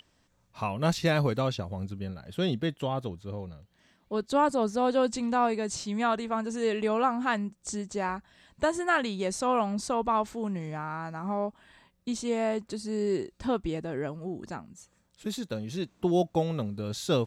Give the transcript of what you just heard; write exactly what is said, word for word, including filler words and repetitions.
好，那现在回到小黄这边来，所以你被抓走之后呢？我抓走之后就进到一个奇妙的地方，就是流浪汉之家，但是那里也收容受暴妇女啊，然后一些就是特别的人物这样子。所以是等于是多功能的社